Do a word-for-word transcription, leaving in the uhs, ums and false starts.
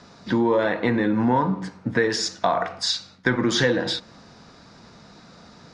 Actúa en el Mont des Arts de Bruselas.